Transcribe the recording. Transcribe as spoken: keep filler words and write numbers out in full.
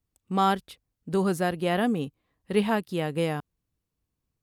مارچ دو ہزار گیارہ میں رہا کیا گیا ۔